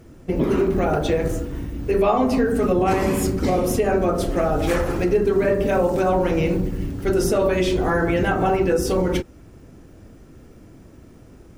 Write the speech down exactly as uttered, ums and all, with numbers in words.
Include projects. They volunteered for the Lions Club Sandbox project. They did the Red Kettle bell ringing for the Salvation Army, and that money does so much